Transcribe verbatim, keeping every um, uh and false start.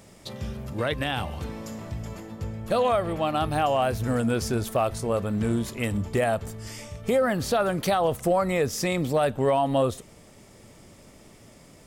right now. Hello, everyone. I'm Hal Eisner, and this is Fox eleven News in Depth. Here in Southern California, it seems like we're almost